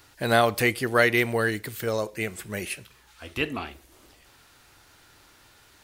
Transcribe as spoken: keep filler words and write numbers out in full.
And that will take you right in where you can fill out the information. I did mine.